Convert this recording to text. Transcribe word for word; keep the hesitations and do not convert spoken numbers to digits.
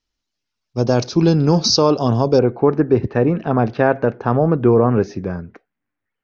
و در طول نه سال آنها به رکورد بهترین عملکرد در تمام دوران رسیدند.